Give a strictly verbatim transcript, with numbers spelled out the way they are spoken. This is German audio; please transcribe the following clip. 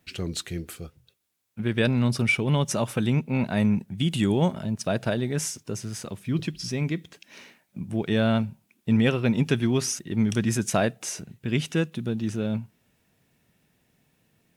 Widerstandskämpfer. Wir werden in unseren Shownotes auch verlinken ein Video, ein zweiteiliges, das es auf YouTube zu sehen gibt, wo er in mehreren Interviews eben über diese Zeit berichtet, über diese